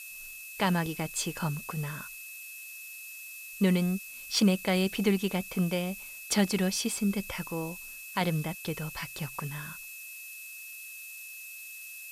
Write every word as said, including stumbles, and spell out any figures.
까마귀같이 검구나. 눈은 시냇가의 비둘기 같은데 젖으로 씻은 듯하고 아름답게도 바뀌었구나.